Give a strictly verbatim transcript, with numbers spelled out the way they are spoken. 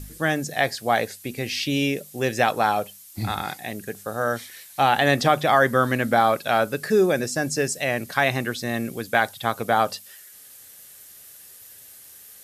friend's ex-wife because she lives out loud, uh, and good for her. Uh, and then talked to Ari Berman about uh, the coup and the census, and Kaya Henderson was back to talk about